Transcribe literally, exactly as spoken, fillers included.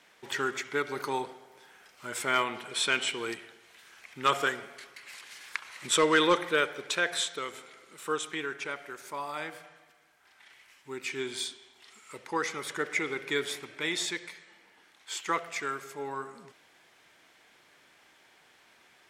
Church biblical, I found essentially nothing. And so we looked at the text of First Peter chapter five, which is a portion of Scripture that gives the basic structure for